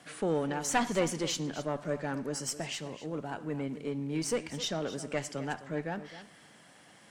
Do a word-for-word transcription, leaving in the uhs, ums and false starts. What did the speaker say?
Four. Now, Saturday's edition of our programme was a special all about women in music, and Charlotte was a guest on that programme.